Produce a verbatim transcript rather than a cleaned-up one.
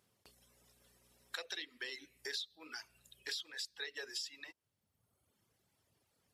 Catherine Bale es una, es una estrella de cine